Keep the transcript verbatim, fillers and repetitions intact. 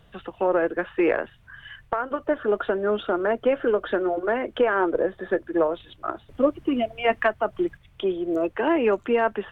στο χώρο εργασίας. Πάντοτε φιλοξενούσαμε και φιλοξενούμε και άνδρες στις εκδηλώσεις μας. Πρόκειται για μια καταπληκτική γυναίκα, η οποία